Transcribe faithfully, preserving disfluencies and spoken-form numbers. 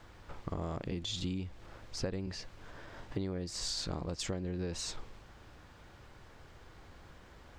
uh, H D settings. Anyways, uh, let's render this.